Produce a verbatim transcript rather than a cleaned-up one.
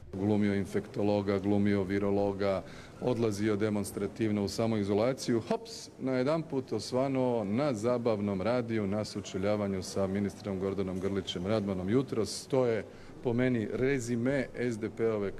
Glumio infektologa, glumio virologa, odlazio demonstrativno u samoizolaciju, hops, najedanput osvanuo na zabavnom radiju, na sučeljavanju sa ministrom Gordanom Grlićem Radmanom jutros. To je po meni rezime es de pe ove